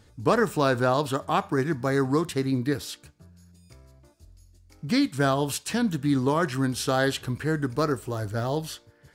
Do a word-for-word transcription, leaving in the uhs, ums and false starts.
Butterfly valves are operated by a rotating disc. Gate valves tend to be larger in size compared to butterfly valves,